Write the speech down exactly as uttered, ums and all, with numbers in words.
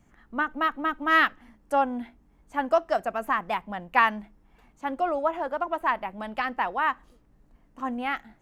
มากมากมากมากจนฉันก็เกือบจะประสาทแดกเหมือนกันฉันก็รู้ว่าเธอก็ต้องประสาทแดกเหมือนกันแต่ว่าตอนเนี้ย